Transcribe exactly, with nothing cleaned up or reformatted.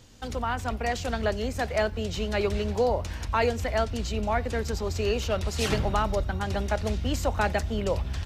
Ang tumaas ang presyo ng langis at L P G ngayong linggo. Ayon sa L P G Marketers Association, posibleng umabot ng hanggang tatlong piso kada kilo.